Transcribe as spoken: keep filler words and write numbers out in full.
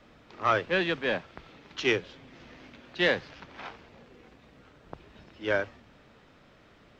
Hi. Here's your beer. Cheers. Cheers. Yeah.